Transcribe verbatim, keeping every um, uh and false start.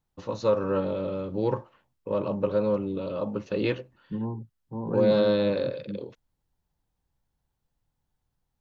في أثر آه، بور، اللي هو الأب الغني والأب الفقير. اه اه ايوه ايوه. و